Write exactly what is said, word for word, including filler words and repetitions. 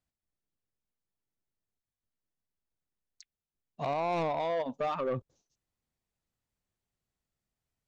اه اه فاهمك.